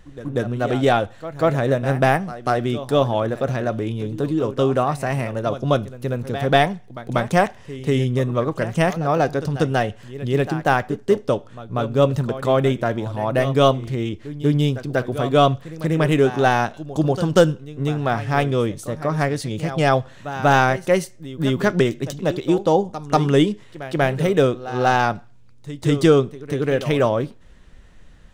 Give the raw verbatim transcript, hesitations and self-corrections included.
định là bây giờ có thể là nên bán, tại vì cơ hội là có thể là bị những tổ chức đầu tư đó xả hàng lại đầu của mình, cho nên cần phải bán. Của bạn khác thì nhìn vào góc cạnh khác, nói là cái thông tin này nghĩa là chúng ta cứ tiếp tục mà gom thêm Bitcoin đi, tại vì họ đang gom thì đương nhiên chúng ta cũng phải gom. Khi nhưng mà thì được là cùng một thông tin nhưng mà hai người sẽ có hai cái suy nghĩ khác nhau, và cái điều khác biệt đó chính là cái yếu tố tâm lý. Các bạn thấy được là thị trường thì có thể thay đổi.